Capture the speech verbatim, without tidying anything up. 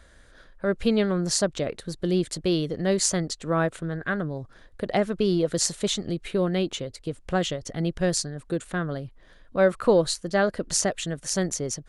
Her opinion on the subject was believed to be that no scent derived from an animal could ever be of a sufficiently pure nature to give pleasure to any person of good family, where, of course, the delicate perception of the senses